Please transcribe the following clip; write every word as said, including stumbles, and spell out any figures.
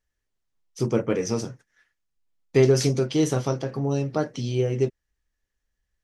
súper perezosa. Pero siento que esa falta como de empatía y de